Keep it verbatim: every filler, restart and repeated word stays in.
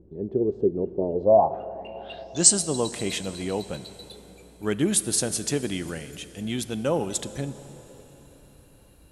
until the signal falls off. This is the location of the open. Reduce the sensitivity range and use the nose to pin